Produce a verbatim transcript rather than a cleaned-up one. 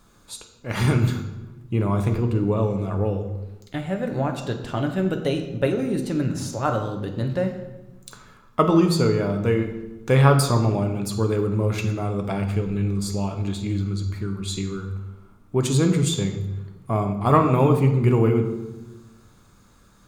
And, you know, I think he'll do well in that role. I haven't watched a ton of him, but they Baylor used him in the slot a little bit, didn't they? I believe so, yeah. They they had some alignments where they would motion him out of the backfield and into the slot and just use him as a pure receiver, which is interesting. Um, I don't know if you can get away with